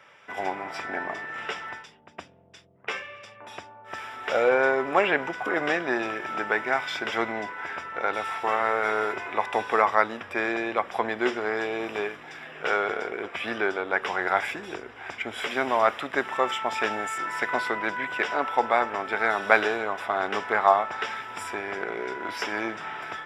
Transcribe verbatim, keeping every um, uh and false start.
Grand moment cinéma. Euh, moi j'ai beaucoup aimé les, les bagarres chez John Woo. À la fois euh, leur temporalité, leur premier degré, les, euh, et puis le, la, la chorégraphie. Je me souviens dans À toute épreuve, je pense qu'il y a une séquence au début qui est improbable, on dirait un ballet, enfin un opéra. C'est... Euh,